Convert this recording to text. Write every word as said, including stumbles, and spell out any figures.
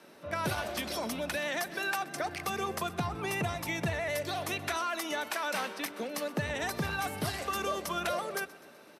ਕਾਰਾਂ ਚ ਘੁੰਮਦੇ ਬਿਲਾ ਗੱਭਰੂ ਬਦਾਮੀ ਰੰਗ ਦੇ, ਕਾਲੀਆਂ ਕਾਰਾਂ ਚ ਘੁੰਮਦੇ ਬਿਲਾ ਗੱਭਰੂ ਬਰਾਉਨ